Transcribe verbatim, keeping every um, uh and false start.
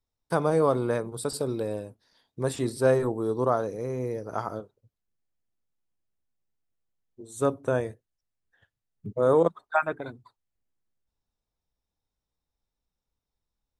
فاهم، ايوه المسلسل آه، ماشي ازاي وبيدور على ايه أح- بالظبط ايوه. هو بتاعنا كان